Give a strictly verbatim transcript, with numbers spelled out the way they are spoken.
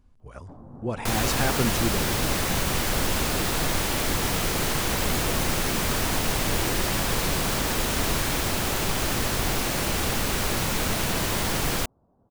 Well, what has happened to them?